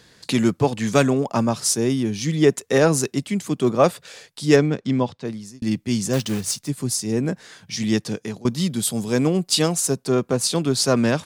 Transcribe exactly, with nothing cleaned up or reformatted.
qui est le port du Vallon à Marseille. Juliette Herz est une photographe qui aime immortaliser les paysages de la cité phocéenne. Juliette Hérodi, de son vrai nom, tient cette passion de sa mère